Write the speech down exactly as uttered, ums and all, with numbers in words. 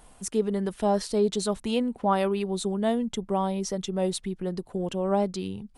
As given in the first stages of the inquiry was all known to Bryce and to most people in the court already.